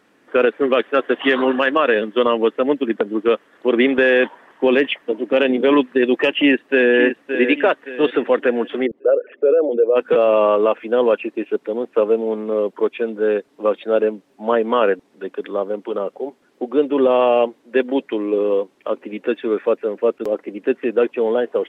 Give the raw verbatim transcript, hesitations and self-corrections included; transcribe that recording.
care sunt vaccinați să fie mult mai mare în zona învățământului, pentru că vorbim de colegi pentru care nivelul de educație este, este ridicat. Nu sunt foarte mulțumit, dar sperăm undeva ca la finalul acestei săptămâni să avem un procent de vaccinare mai mare decât l-avem până acum, cu gândul la debutul activităților față în față, activități de acție online sau